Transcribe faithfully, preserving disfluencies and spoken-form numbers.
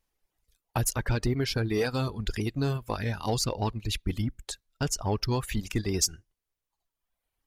Als akademischer Lehrer und Redner war er außerordentlich beliebt, als Autor viel gelesen.